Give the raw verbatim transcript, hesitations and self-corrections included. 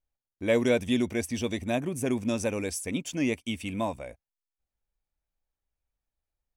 Laureat wielu prestiżowych nagród zarówno za role sceniczne, jak i filmowe.